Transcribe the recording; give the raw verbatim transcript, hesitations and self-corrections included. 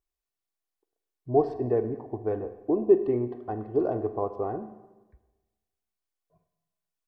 Muss in der Mikrowelle unbedingt ein Grill eingebaut sein?